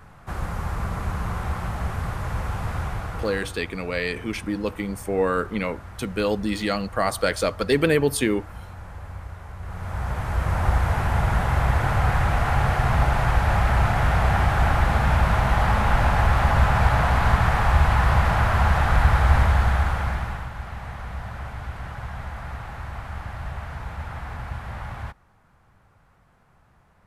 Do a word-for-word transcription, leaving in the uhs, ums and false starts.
Players taken away who should be looking for, you know, to build these young prospects up, but they've been able to